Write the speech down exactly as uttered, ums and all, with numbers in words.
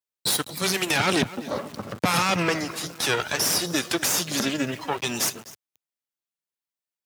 Ce composé minéral est paramagnétique, acide et toxique vis-à-vis des micro-organismes.